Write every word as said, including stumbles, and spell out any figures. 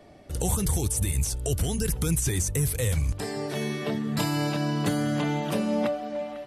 Oggendgodsdiens op honderd punt ses F M.